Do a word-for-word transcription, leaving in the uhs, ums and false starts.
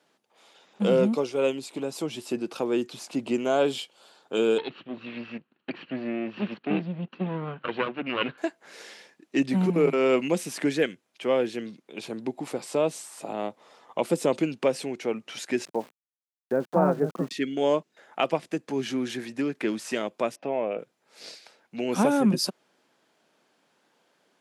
Euh, Mhm. Quand je vais à la musculation, j'essaie de travailler tout ce qui est gainage, euh, explosivisi- explosivité. Explosivité, ouais. Ah, j'ai un peu de mal. Et du coup, Mhm. euh, moi, c'est ce que j'aime. Tu vois, j'aime, j'aime beaucoup faire ça. Ça, en fait, c'est un peu une passion, tu vois, tout ce qui est sport. J'aime pas Ah, rester d'accord. chez moi, à part peut-être pour jouer aux jeux vidéo, qui est aussi un passe-temps. euh. Bon, ça, Ah, c'est mais ça,